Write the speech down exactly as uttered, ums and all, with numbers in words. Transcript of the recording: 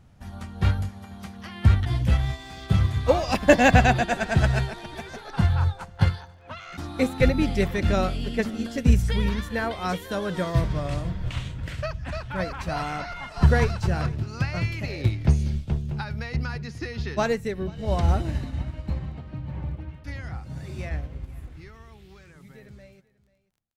Oh! It's gonna be difficult because each of these queens now are so adorable. Great job. Great job. Okay. I've made my decision. What is it, RuPaul? Vera. Yes. You're a winner, baby.